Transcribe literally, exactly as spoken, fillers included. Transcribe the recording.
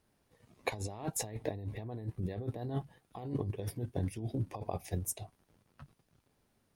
Kazaa zeigt einen permanenten Werbebanner an und öffnet beim Suchen Pop-up-Fenster.